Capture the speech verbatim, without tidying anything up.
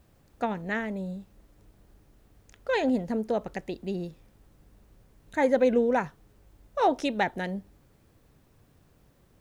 ก่อนหน้านี้ก็ยังเห็นทำตัวปกติดีใครจะไปรู้ล่ะว่าเอาคลิปแบบนั้น